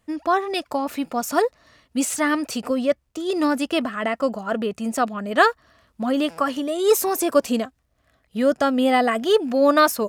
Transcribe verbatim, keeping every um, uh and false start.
पर्ने कफी पसल विश्रामथीको यति नजिकै भाडाको घर भेटिन्छ भनेर मैले कहिल्यै सोचेको थिइनँ। यो त मेरा लागि बोनस हो!